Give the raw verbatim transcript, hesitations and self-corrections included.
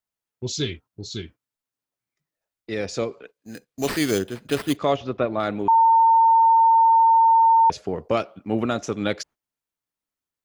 We'll see. We'll see. Yeah, so we'll see there. Just, just be cautious of that line move. For, but moving on to the next